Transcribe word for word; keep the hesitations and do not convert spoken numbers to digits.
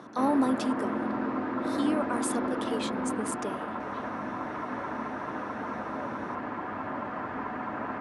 Almighty God, hear our supplications this day.